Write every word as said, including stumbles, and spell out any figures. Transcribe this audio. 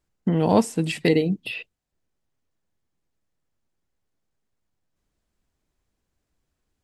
Nossa, diferente.